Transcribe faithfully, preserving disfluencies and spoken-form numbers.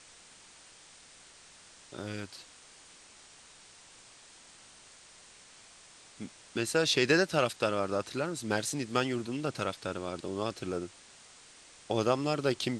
Evet. M- Mesela şeyde de taraftar vardı, hatırlar mısın? Mersin İdman Yurdu'nun da taraftarı vardı, onu hatırladım. O adamlar da kim